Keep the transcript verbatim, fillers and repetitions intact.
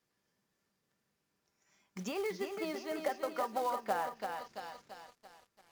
Где лежит снежинка тока-бока?